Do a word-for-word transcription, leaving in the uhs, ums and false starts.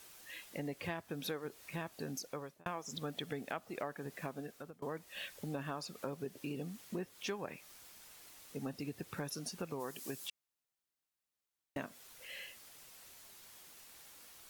And the captains over captains over thousands went to bring up the ark of the covenant of the Lord from the house of Obed-Edom with joy. They went to get the presence of the Lord with joy. Now,